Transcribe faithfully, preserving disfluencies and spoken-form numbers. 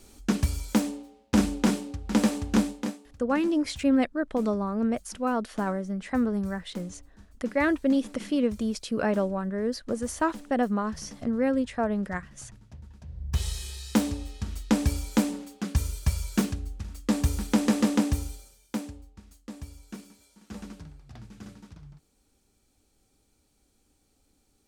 The winding streamlet rippled along amidst wildflowers and trembling rushes. The ground beneath the feet of these two idle wanderers was a soft bed of moss and rarely trodden grass.